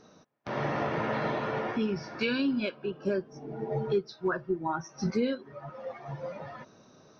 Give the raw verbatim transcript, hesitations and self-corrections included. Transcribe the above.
He's doing it because it's what he wants to do.